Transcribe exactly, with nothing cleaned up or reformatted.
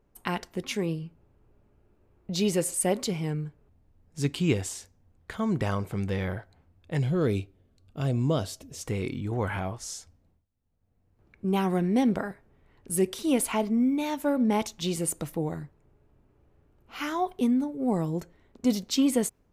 at the tree. Jesus said to him, "Zacchaeus, come down from there, and hurry, I must stay at your house." Now remember, Zacchaeus had never met Jesus before. How in the world did Jesus